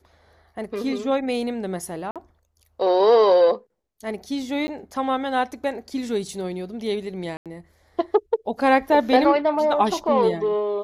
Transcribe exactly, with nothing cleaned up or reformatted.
Hani Hı hı. Killjoy main'imdi mesela. Oo. Hani Killjoy'un tamamen artık ben Killjoy için oynuyordum diyebilirim yani. O karer Of, ben benim cidden oynamayalı çok aşkımdı yani. oldu.